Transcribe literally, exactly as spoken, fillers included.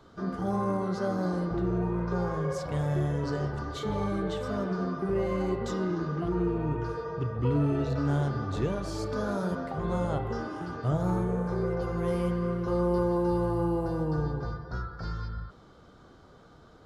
Cause I do, my skies have changed from grey to blue, but blue's not just a color on the rainbow.